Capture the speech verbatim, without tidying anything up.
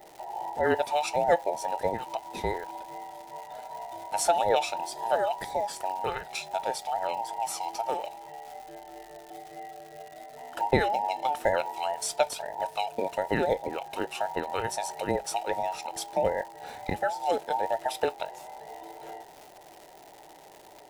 Orientation opens in Grade two. Assimilations of the rock-faced bridge at this point we see today. Combining the infrared flight Spitzer with the ultraviolet light picture gives us a great simulation explorer who first looked at the perspective.